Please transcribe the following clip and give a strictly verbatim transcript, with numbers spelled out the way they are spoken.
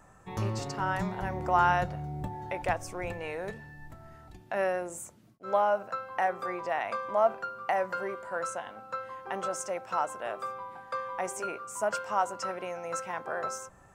Each time, and I'm glad it gets renewed, is love every day. Love every person and just stay positive. I see such positivity in these campers.